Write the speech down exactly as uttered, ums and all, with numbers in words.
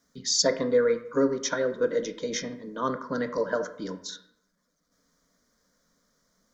secondary, early childhood education, and non-clinical health fields.